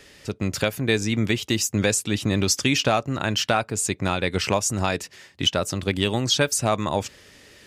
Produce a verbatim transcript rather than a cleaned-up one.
Ein Treffen der sieben wichtigsten westlichen Industriestaaten ein starkes Signal der Geschlossenheit. Die Staats- und Regierungschefs haben auf